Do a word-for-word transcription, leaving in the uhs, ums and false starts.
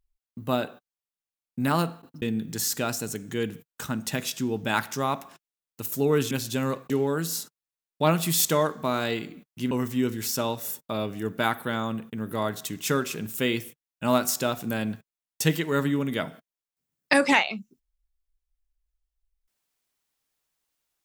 but now that it's been discussed as a good contextual backdrop, the floor is just general yours. Why don't you start by giving an overview of yourself, of your background in regards to church and faith and all that stuff, and then take it wherever you want to go. Okay.